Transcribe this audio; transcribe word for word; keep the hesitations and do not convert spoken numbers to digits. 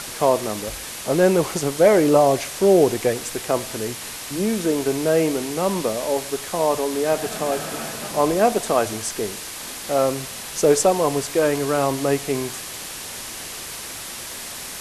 card number. And then there was a very large fraud against the company using the name and number of the card on the, adverti on the advertising scheme. Um, so someone was going around making